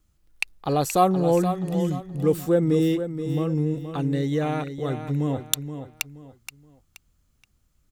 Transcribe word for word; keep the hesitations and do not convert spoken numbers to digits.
Alasan ngoli blofueme manu aneya wai bumau.